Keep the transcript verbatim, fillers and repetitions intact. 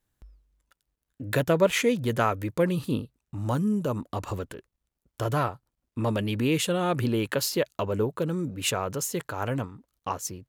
गतवर्षे यदा विपणिः मन्दम् अभवत् तदा मम निवेशनाभिलेखस्य अवलोकनं विषादस्य कारणम् आसीत्।